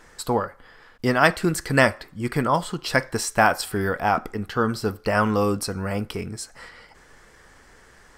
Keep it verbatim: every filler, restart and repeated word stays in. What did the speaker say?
store. In iTunes Connect, you can also check the stats for your app in terms of downloads and rankings.